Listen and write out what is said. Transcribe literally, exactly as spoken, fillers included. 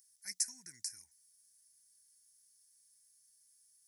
I told him to.